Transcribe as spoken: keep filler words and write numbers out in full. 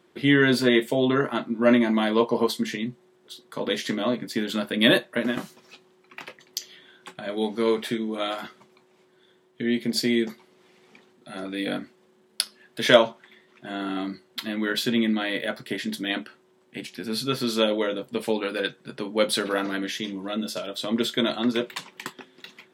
Here is a folder on, running on my local host machine. It's called H T M L. You can see there's nothing in it right now. I will go to, uh, here you can see uh, the, uh, the shell. Um, and we're sitting in my applications M A M P. H T M L. This, this is uh, where the, the folder that, it, that the web server on my machine will run this out of. So I'm just going to unzip